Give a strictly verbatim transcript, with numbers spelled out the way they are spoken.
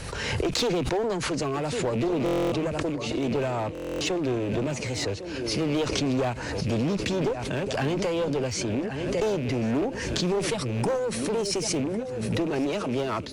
et qui répondent en faisant à la fois de, de, de la production et de la production de, de masse graisseuse. C'est-à-dire qu'il y a des lipides hein, à l'intérieur de la cellule et de l'eau qui vont faire gonfler ces cellules de manière bien